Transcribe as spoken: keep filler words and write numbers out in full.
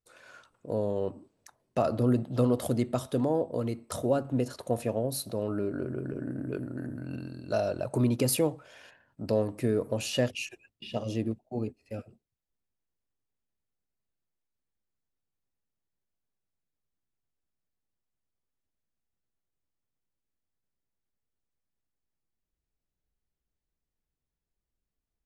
On- pas- dans le- dans notre département, on est trois maîtres de conférence dans le, le- le- le- le- la, la communication. Donc, euh, on cherche chargé de cours, et cetera.